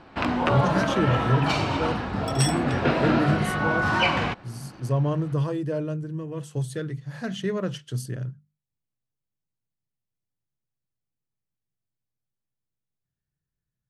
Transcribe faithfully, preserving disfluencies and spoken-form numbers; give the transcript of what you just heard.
Burada her şey var. Yaratıcılık var, el becerisi var, z- zamanı daha iyi değerlendirme var, sosyallik, her şey var açıkçası yani.